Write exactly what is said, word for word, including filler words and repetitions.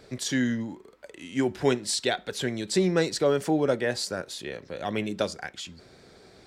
to your points gap between your teammates going forward, I guess that's, yeah, but I mean, it doesn't actually